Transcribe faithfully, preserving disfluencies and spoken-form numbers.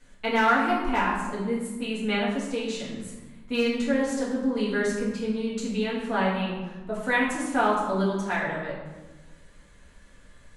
An hour had passed amidst these manifestations. The interest of the believers continued to be unflagging, but Francis felt a little tired of it.